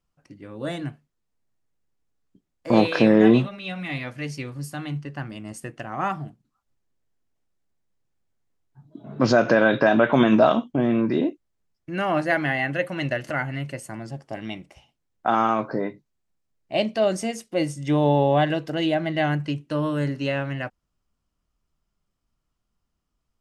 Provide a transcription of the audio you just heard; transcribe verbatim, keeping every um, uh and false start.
Y yo, bueno, Ok, eh, un amigo mío me había ofrecido justamente también este trabajo. o sea, ¿te, te han recomendado en día? No, o sea, me habían recomendado el trabajo en el que estamos actualmente. Ah, ok. Entonces, pues yo al otro día me levanté y todo el día me la